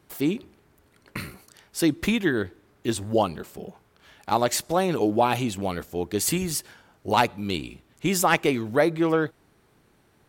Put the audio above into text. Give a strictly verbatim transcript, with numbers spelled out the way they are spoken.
feet. See, Peter is wonderful. I'll explain why he's wonderful, because he's like me. He's like a regular